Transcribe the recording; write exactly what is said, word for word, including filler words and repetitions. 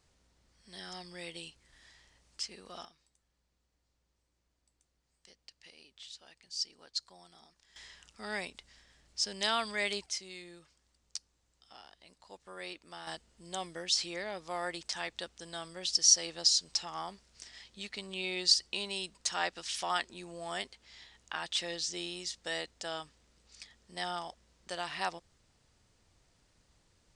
Now I'm ready to uh, fit the page so I can see what's going on. Alright, so now I'm ready to uh, incorporate my numbers here. I've already typed up the numbers to save us some time. You can use any type of font you want. I chose these, but uh, now that I have a